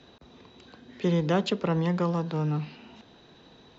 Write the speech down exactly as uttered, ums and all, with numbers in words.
передача про мегалодона